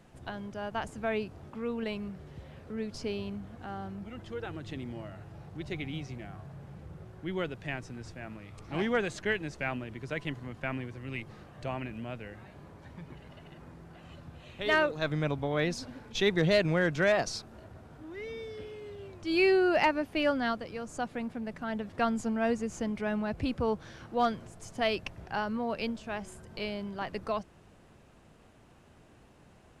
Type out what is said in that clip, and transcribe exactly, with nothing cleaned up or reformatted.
And uh, that's a very grueling routine. Um, we don't tour that much anymore. We take it easy now. We wear the pants in this family. And we wear the skirt in this family because I came from a family with a really dominant mother. Hey, now, little heavy metal boys, shave your head and wear a dress. Do you ever feel now that you're suffering from the kind of Guns N' Roses syndrome where people want to take uh, more interest in like the goth